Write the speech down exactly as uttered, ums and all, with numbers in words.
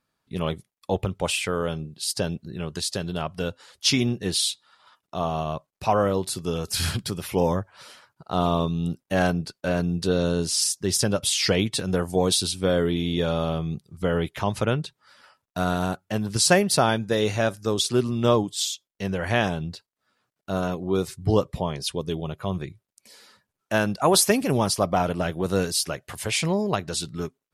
you know, like open posture and stand, you know, they're standing up. The chin is uh, parallel to the to, to the floor, um, and and uh, they stand up straight, and their voice is very um, very confident. Uh, and at the same time, they have those little notes in their hand uh, with bullet points, what they want to convey. And I was thinking once about it, like whether it's like professional, like does it look